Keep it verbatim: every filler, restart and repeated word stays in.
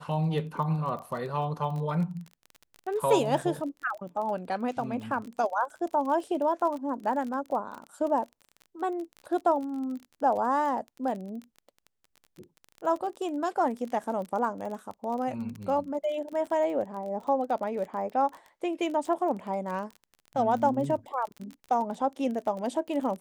ทองหยิบทองหลอดฝอยทองทองม้วนนั่นทอสิงนั่นพคือวกคำถามของตองเหมือนกันไม่ตองไม่อืมทำแต่ว่าคือตองก็คิดว่าตองถนัดด้านนั้นมากกว่าคือแบบมันคือตองแบบว่าเหมือนเราก็กินเมื่อก่อนกินแต่ขนมฝรั่งนี่แหละค่ะเพราะว่าไม่อืมอืก็มไม่ได้ไม่ค่อยได้อยู่ไทยแล้วพอมากลับมาอยู่ไทยก็จริงๆตองชอบขนมไทยนะแต่อืว่าตองไม่ชอบทมำตองอะชอบกินแต่ตองไม่ชอบกินขนม